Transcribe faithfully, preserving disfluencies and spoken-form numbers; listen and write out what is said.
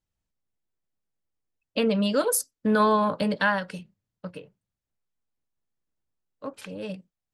¿Enemigos? No. en- Ah, ok. Ok. Ok.